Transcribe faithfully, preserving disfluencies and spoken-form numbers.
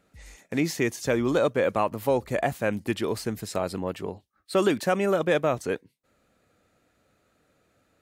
And he's here to tell you a little bit about the Volca F M digital synthesizer module. So Luke, tell me a little bit about it.